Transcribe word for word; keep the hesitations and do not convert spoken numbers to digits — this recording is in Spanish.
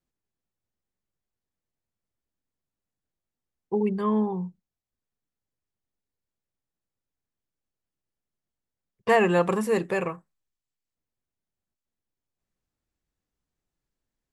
Uy, no. Claro, la parte del perro.